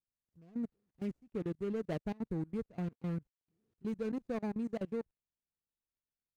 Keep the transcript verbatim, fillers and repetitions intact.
ainsi que le délai d'attente au huit un un. Les données seront mises à jour